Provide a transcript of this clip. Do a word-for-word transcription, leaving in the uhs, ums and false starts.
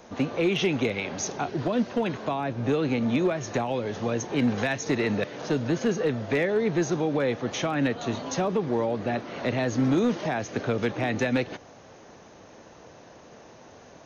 The Asian Games, uh, one point five billion U S dollars was invested in this. So this is a very visible way for China to tell the world that it has moved past the COVID pandemic.